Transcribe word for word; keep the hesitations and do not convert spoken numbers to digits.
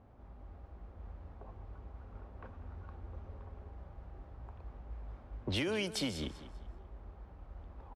じゅういちじ。